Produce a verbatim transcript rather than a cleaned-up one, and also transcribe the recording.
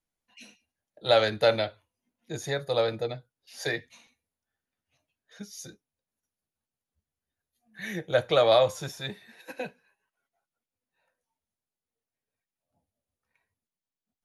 La ventana. Es cierto, la ventana. Sí. Sí. La has clavado, sí, sí.